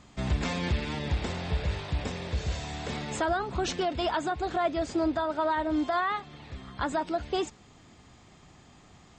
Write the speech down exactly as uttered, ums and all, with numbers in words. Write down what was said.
Salam, hoş gördük Azadlıq Radyosunun dalgalarında. Azadlıq Facebook